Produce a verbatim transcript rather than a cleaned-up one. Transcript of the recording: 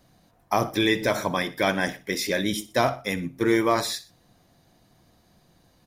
Atleta jamaicana especialista en pruebas